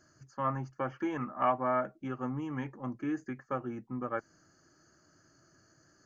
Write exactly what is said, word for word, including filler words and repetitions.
zwar nicht verstehen, aber ihre Mimik und Gestik verrieten bereits